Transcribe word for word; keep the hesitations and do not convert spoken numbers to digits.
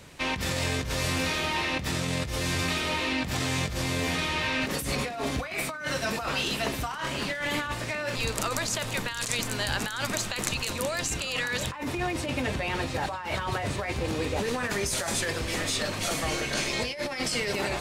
This could go way further than what we even thought a year and a half ago. You've overstepped your boundaries and the amount of respect you give your skaters. I'm feeling taken advantage of by how much ranking we get. We want to restructure the leadership of roller derby. We are going to